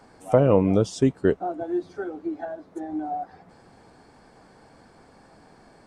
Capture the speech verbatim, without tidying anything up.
found the secret. Uh, that is true. He has been... Uh